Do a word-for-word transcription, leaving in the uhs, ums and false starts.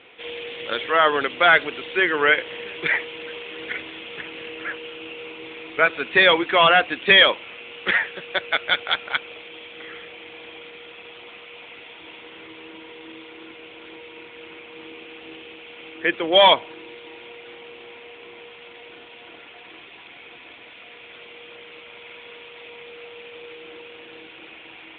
That's Robert in the back with the cigarette. That's the tail. We call that the tail. Hit the wall.